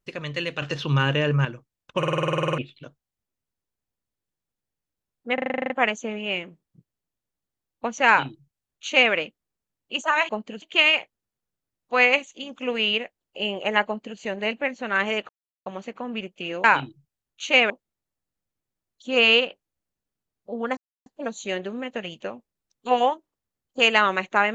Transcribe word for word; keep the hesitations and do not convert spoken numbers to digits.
prácticamente le parte su madre al malo. Me parece bien. O sea, Sí, chévere. Y sabes, construcción que puedes incluir en, en la construcción del personaje, de cómo se convirtió. Ah, sí, chévere. Que hubo una explosión de un meteorito o que la mamá estaba